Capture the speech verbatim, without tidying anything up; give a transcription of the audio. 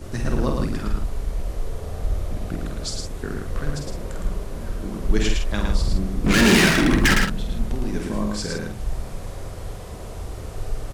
They had a lovely time. Because they're present. We wished Alice many happy returns. Bully the Frog said,